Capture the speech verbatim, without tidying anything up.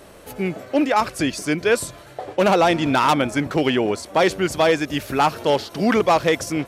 Um die achtzig sind es und allein die Namen sind kurios. Beispielsweise die Flachter Strudelbachhexen